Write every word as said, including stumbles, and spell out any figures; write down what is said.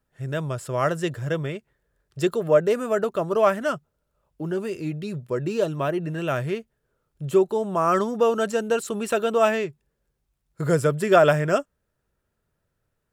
हिन मसुवाड़ जे घर में जेको वॾे में वॾो कमिरो आहे न, उन में एॾी वॾी अलमारी ॾिनल आहे, जो को माण्हू बि उन जे अंदर सुम्ही सघंदो आहे। गज़ब जी ॻाल्हि आहे न?